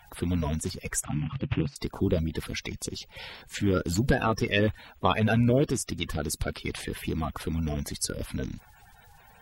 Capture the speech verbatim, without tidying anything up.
fünfundneunzig extra machte, plus Decodermiete, versteht sich. Für Super R T L war ein erneutes digitales Paket für vier Mark fünfundneunzig zu öffnen.